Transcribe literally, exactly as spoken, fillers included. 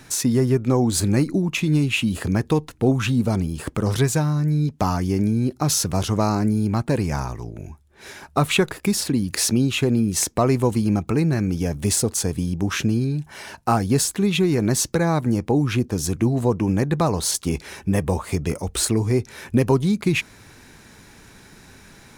je jednou z nejúčinnějších metod používaných pro řezání, pájení a svařování materiálů. Avšak kyslík smíšený s palivovým plynem je vysoce výbušný a jestliže je nesprávně použit z důvodu nedbalosti nebo chyby obsluhy nebo díky